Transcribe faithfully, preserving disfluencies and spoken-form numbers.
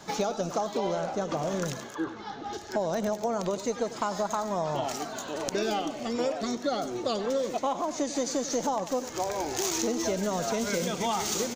调整高度啊，这样搞。哦，那条工人无这个差个夯哦。对啊，汤了汤下倒了。哦好，谢谢谢谢哈，哥，钱钱哦，钱钱。